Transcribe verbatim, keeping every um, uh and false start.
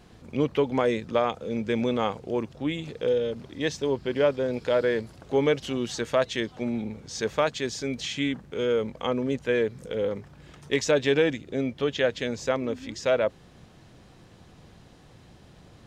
nu tocmai la îndemâna oricui. Este o perioadă în care comerțul se face cum se face, sunt și anumite exagerări în tot ceea ce înseamnă fixarea